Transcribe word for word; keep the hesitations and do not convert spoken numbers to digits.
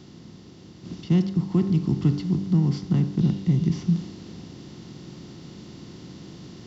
Пять охотников против одного снайпера Эдисон.